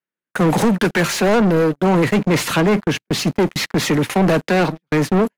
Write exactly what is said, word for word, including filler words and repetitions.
qu'un groupe de personnes, dont Éric Mestralet, que je peux citer puisque c'est le fondateur du réseau,